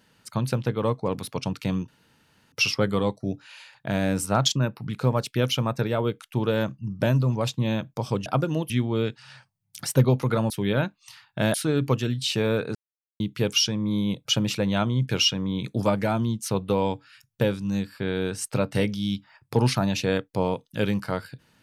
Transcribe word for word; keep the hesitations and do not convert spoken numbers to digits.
z końcem tego roku albo z początkiem przyszłego roku zacznę publikować pierwsze materiały, które będą właśnie pochodzić, aby móc z tego oprogramowania podzielić się z pierwszymi przemyśleniami, pierwszymi uwagami co do pewnych strategii poruszania się po rynkach